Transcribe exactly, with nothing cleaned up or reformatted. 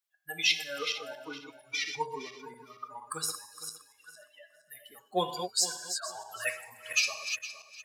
Nem is kell a politikus gondolatainak a közvetkezője legyen neki. A kontroll a legfontosabb.